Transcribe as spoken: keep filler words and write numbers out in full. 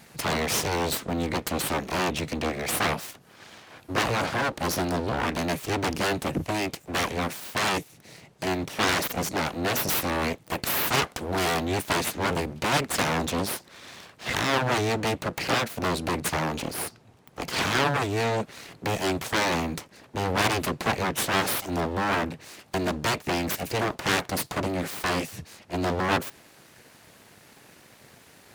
Tyler says when you get to a certain age, you can do it yourself. But your hope is in the Lord, and if you begin to think that your faith in Christ is not necessary except when you face really big challenges, how will you be prepared for those big challenges? Like, how will you be inclined, be ready to put your trust in the Lord in the big things if you don't practice putting your faith in the Lord